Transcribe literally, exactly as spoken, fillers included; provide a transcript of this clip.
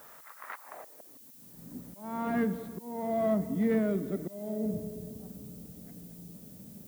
Five score years ago,